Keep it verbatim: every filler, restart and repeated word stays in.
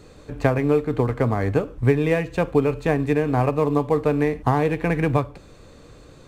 ചടങ്ങുകൾക്ക് തുടക്കമായത്. വെള്ളിയാഴ്ച പുലർച്ചെ അഞ്ചിന് നട തുറന്നപ്പോൾ തന്നെ ആയിരക്കണക്കിന് ഭക്തർ